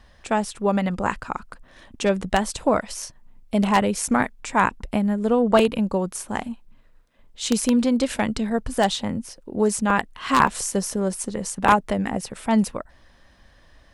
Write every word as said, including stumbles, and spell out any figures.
dressed woman in Black Hawk drove the best horse and had a smart trap and a little white and gold sleigh. She seemed indifferent to her possessions, was not half so solicitous about them as her friends were.